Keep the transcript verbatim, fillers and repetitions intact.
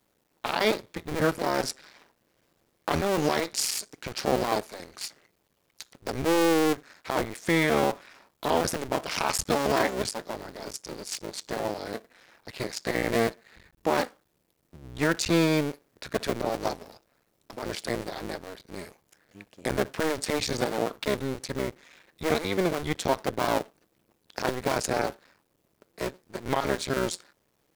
I, speaking of airflies, I know lights control a lot of things. The mood, how you feel. I always think about the hospital light, which is like, oh my God, it's the sterile light. I can't stand it. But your team took it to another level of understanding that I never knew. And the presentations that were given to me, you know, even when you talked about how you guys have it, the monitors